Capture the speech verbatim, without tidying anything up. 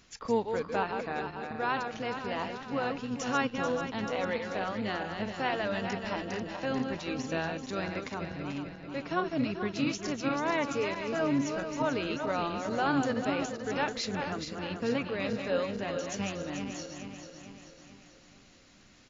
Corkbacker, Radcliffe Left Working Title, and Eric Fellner, a fellow independent film producer, joined the company. The company produced a variety of films for Polygraph, London-based production company Polygram Filmed Entertainment.